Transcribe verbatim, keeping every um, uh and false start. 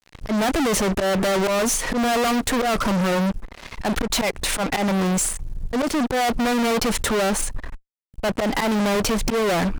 Another little bird there was, whom I longed to welcome home, and protect from enemies. A little bird no native to us, but than any native dearer.